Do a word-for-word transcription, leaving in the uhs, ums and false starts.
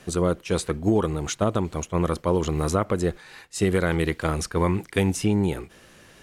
называют часто горным штатом, потому что он расположен на западе североамериканского континента.